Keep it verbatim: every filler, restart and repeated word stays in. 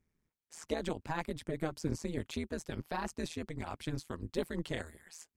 Schedule package pickups and see your cheapest and fastest shipping options from different carriers.